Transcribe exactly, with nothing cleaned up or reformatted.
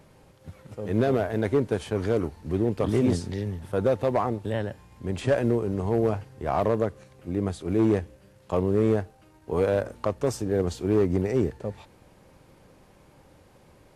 انما انك انت تشغله بدون ترخيص فده طبعا لا لا من شأنه ان هو يعرضك لمسؤوليه قانونيه وقد تصل الى مسؤوليه جنائيه طبعا.